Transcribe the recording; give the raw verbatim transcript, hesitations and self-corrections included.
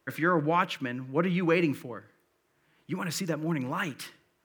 If you're a watchman, what are you waiting for? You want to see that morning light.